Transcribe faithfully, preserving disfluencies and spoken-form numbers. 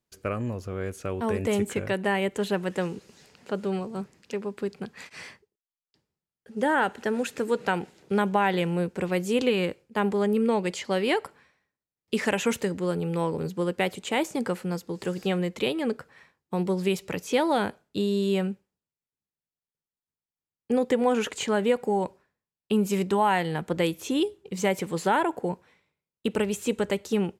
Ресторан называется Аутентика, да, я тоже об этом подумала, любопытно. Да, потому что вот там на Бали мы проводили, там было немного человек, и хорошо, что их было немного. У нас было пять участников, у нас был трехдневный тренинг, он был весь про тело, и ну, ты можешь к человеку индивидуально подойти, взять его за руку и провести по таким